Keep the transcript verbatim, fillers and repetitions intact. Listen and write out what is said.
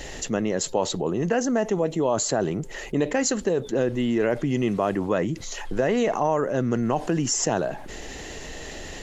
as money as possible. And it doesn't matter what you are selling. In the case of the uh, the rugby union, by the way, they are a monopoly seller.